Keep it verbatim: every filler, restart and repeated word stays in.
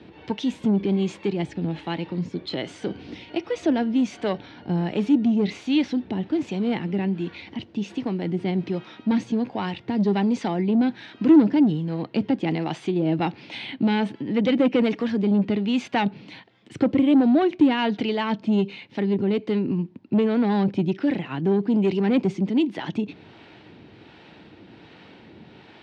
pochissimi pianisti riescono a fare con successo, e questo l'ha visto eh, esibirsi sul palco insieme a grandi artisti come ad esempio Massimo Quarta, Giovanni Sollima, Bruno Cagnino e Tatiana Vassilieva. Ma vedrete che nel corso dell'intervista scopriremo molti altri lati, fra virgolette, meno noti di Corrado, quindi rimanete sintonizzati.